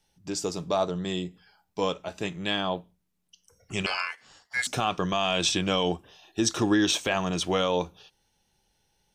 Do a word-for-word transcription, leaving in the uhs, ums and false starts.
this doesn't bother me. But I think now, you know, he's compromised, you know, his career's failing as well.